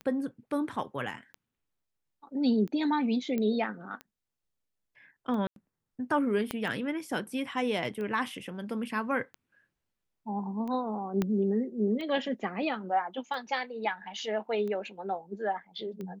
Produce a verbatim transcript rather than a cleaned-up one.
奔奔跑过来。你爹妈允许你养啊？嗯，倒是允许养，因为那小鸡它也就是拉屎什么都没啥味儿。哦，你们你那个是咋养的呀？就放家里养，还是会有什么笼子，还是什么